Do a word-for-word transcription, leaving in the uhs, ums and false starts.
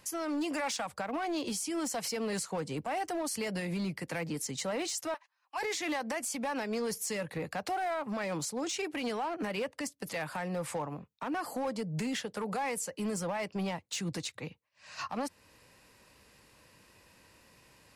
ни гроша в кармане и силы совсем на исходе. И поэтому, следуя великой традиции человечества, мы решили отдать себя на милость церкви, которая в моем случае приняла на редкость патриархальную форму. Она ходит, дышит, ругается и называет меня чуточкой. А в